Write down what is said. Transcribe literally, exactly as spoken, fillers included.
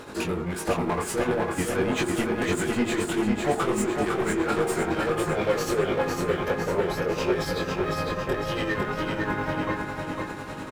над местом Марселя историческим и эзотерическим показом экранизации. Марсель, Марсель, так просто жесть, жесть.